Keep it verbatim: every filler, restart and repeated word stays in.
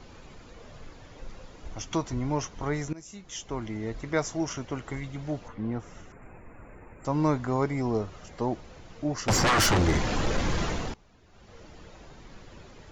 А что, ты не можешь произносить, что ли? Я тебя слушаю только в виде букв. Мне со мной говорила, что уши слышали.